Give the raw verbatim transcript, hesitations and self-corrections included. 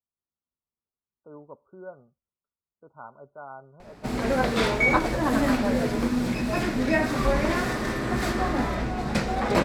ติวกับเพื่อนไปถามอาจารย์ให้อาจารย์